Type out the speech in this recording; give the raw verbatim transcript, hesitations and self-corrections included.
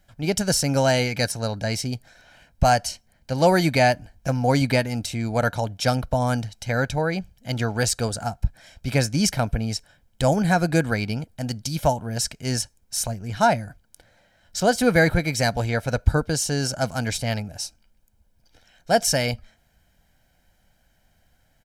When you get to the single A, it gets a little dicey, but the lower you get, the more you get into what are called junk bond territory, and your risk goes up because these companies don't have a good rating and the default risk is slightly higher. So let's do a very quick example here for the purposes of understanding this. Let's say